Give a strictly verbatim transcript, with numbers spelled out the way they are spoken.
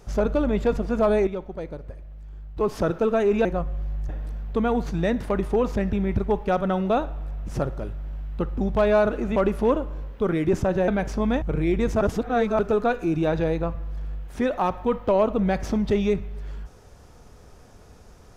Circle हमेशा सबसे ज़्यादा एरिया ऑक्यूपाई करता है, तो सर्कल का एरिया आएगा, तो मैं उस लेंथ चौवालीस सेंटीमीटर को क्या बनाऊंगा, सर्कल। तो टू पाई आर इज चौवालीस, तो रेडियस आ जाएगा मैक्सिमम है, रेडियस आएगा, सर्कल का एरिया आ जाएगा। फिर आपको टॉर्क मैक्सिमम चाहिए,